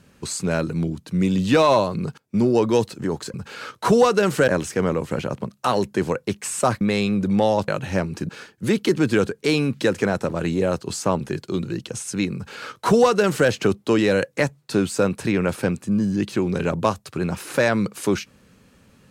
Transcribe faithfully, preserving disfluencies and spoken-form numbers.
och snäll mot miljön. Något vi också... Koden för att älska HelloFresh är att man alltid får exakt mängd mat hem till. Vilket betyder att du enkelt kan äta varierat och samtidigt undvika svinn. Koden FreshTutto ger ettusen trehundrafemtionio kronor rabatt på dina fem första